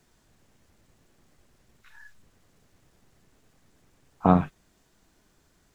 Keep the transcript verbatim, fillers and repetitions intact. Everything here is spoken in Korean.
아,